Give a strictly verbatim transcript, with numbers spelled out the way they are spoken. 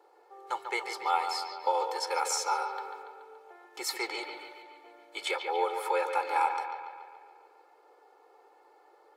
Não peques mais, ó desgraçado. Quis ferir-me, e de amor foi atalhada.